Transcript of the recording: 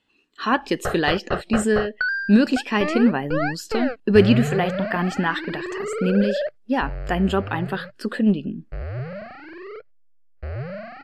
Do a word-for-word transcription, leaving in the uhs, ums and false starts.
hart jetzt vielleicht auf diese Möglichkeit hinweisen musste, über die du vielleicht noch gar nicht nachgedacht hast, nämlich, ja, deinen Job einfach zu kündigen.